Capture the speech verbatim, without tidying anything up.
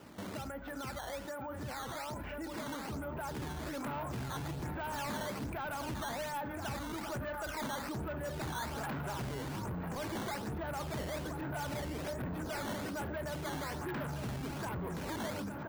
Somente nada em termos de razão, em termos de humildade, irmão. Já é hora de encararmos a realidade do planeta como mais um planeta atrasado. Onde pode gerar o que repetidamente, repetidamente nas velhas armadilhas do Estado.